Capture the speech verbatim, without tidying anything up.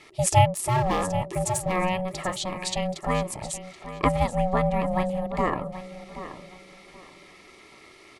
He stayed so long that Princess Mary and Natasha exchanged glances, evidently wondering when he would go.